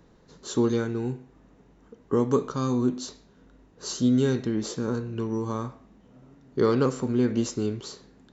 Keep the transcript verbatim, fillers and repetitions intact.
Soliano Robet Carr Woods Senior and Theresa Noronha YOU Are not familiar with These Names